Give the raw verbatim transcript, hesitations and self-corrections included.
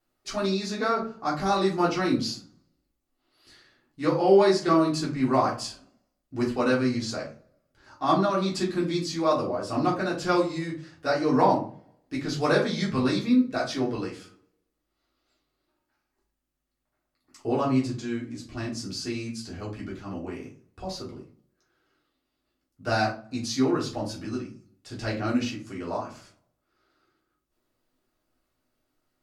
twenty years ago, I can't live my dreams. You're always going to be right with whatever you say. I'm not here to convince you otherwise. I'm not going to tell you that you're wrong, because whatever you believe in, that's your belief. All I'm here to do is plant some seeds to help you become aware, possibly, that it's your responsibility to take ownership for your life.